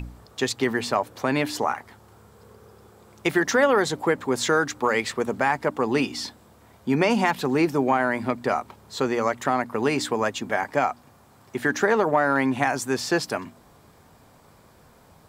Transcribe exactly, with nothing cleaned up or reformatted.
Just give yourself plenty of slack. If your trailer is equipped with surge brakes with a backup release, you may have to leave the wiring hooked up, so the electronic release will let you back up. If your trailer wiring has this system,